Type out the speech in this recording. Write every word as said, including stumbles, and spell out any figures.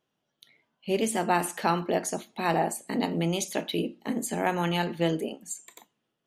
It is a vast complex of palace and administrative and ceremonial buildings.